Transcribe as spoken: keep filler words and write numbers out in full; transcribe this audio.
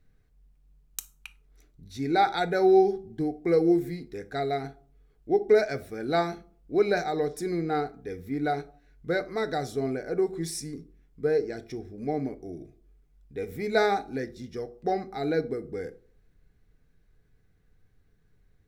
Dzila aɖewo do kple wo vi ɖeka la. Wo kple eve la wolé alɔtinu na ɖevi la be magazɔ le eɖokui si be yeatso ʋumɔ me o. Ɖevi la le dzidzɔ kpɔm ale gbegbe.